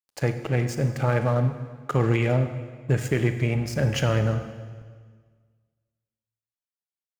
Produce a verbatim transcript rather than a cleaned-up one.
take place in Taiwan, Korea, the Philippines and China.